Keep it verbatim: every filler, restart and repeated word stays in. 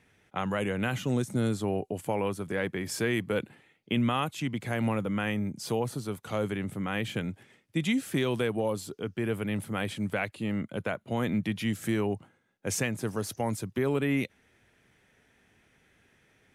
um, Radio National listeners or, or followers of the A B C, but in March you became one of the main sources of COVID information. Did you feel there was a bit of an information vacuum at that point, and did you feel a sense of responsibility?